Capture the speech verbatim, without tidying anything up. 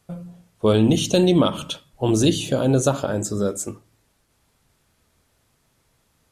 wollen nicht an die Macht, um sich für eine Sache einzusetzen.